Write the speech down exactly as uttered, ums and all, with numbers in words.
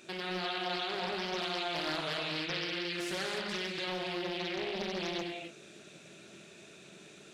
ساجدون